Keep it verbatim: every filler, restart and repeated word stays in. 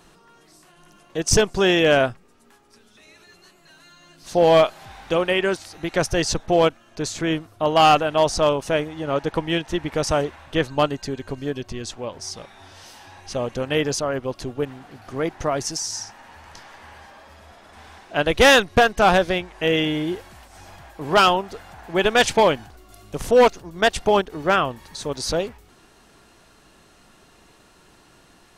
It's simply uh, for donators because they support the stream a lot, and also thank you know the community because I give money to the community as well. So, so donators are able to win great prizes. And again, Penta having a round with a match point, the fourth match point round, so to say.